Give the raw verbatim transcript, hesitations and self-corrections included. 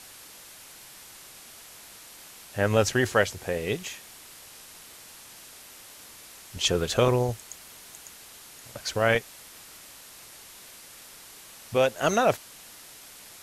And let's refresh the page and show the total. Looks right. But I'm not a